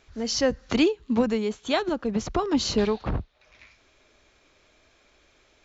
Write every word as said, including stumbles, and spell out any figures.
На счет три буду есть яблоко без помощи рук.